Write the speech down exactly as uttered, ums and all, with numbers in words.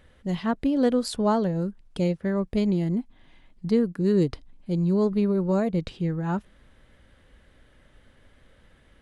The happy little swallow gave her opinion. "Do good, and you will be rewarded hereafter."